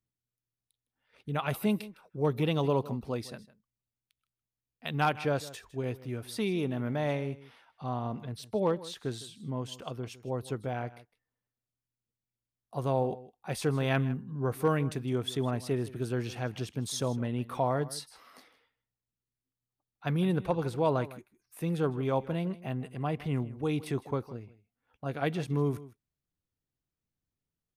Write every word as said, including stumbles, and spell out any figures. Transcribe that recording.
You know, I think we're getting a little complacent, and not just with U F C and M M A um, and sports, because most other sports are back. Although I certainly am referring to the U F C when I say this, because there just have just been so many cards. I mean, in the public as well, like, things are reopening, and in my opinion, way too quickly. Like, I just moved